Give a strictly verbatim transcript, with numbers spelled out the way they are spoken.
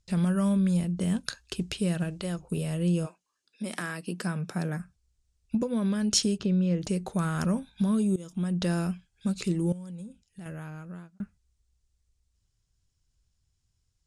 Tamaron mia dek ki piera dek wi ariyo me a ki Kampala. Boma man tye ki myel te kwaro ma oywek mada ma kilwongo ni Laraka Raka.